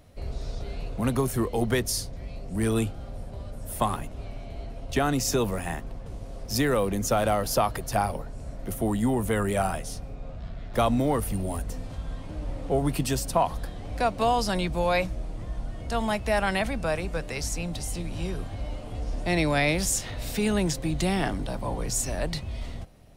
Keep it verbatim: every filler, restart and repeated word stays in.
Want to go through obits? Really? Fine. Johnny Silverhand, zeroed inside Arasaka Tower, before your very eyes. Got more if you want. Or we could just talk. Got balls on you, boy. Don't like that on everybody, but they seem to suit you. Anyways, feelings be damned, I've always said.